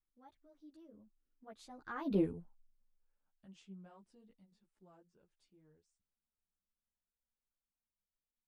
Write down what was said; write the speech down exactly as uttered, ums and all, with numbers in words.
What will he do? What shall I do? And she melted into floods of tears.